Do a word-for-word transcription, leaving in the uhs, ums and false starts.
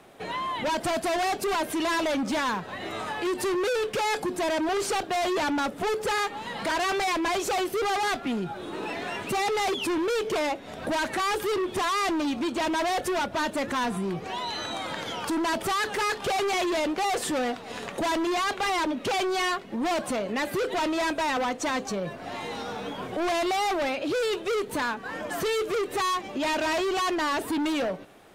watoto wetu wasilale njaa. Itumike kuteremusha bei ya mafuta, gharama ya maisha isiwe wapi? Tena itumike kwa kazi mtaani, vijana wetu wapate kazi. Tunataka Kenya iendeshwe kwa niaba ya Mkenya wote na si kwa niaba ya wachache. Uelewe hii vita si vita ya Raila na Azimio.